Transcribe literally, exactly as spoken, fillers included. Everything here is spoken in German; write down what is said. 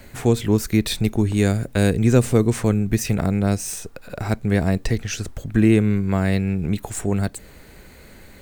Bevor es losgeht, Nico hier. Äh, in dieser Folge von Bisschen anders hatten wir ein technisches Problem. Mein Mikrofon hat